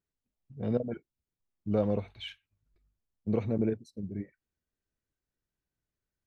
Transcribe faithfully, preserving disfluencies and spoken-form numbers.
هنعمل. لا ما رحتش. نروح نعمل ايه في اسكندريه؟